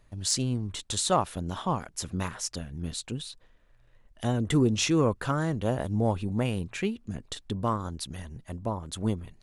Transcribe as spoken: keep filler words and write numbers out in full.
seemed to soften the hearts of master and mistress, and to ensure kinder and more humane treatment to bondsmen and bondswomen.